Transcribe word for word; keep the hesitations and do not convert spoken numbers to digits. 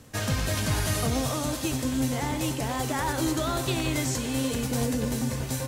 大きく何かが動き出してる